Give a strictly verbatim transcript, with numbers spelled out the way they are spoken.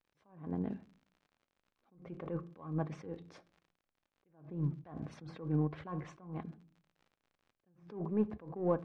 för henne nu. Hon tittade upp och andades ut. Det var Vimpen som slog emot flaggstången. Den stod mitt på gården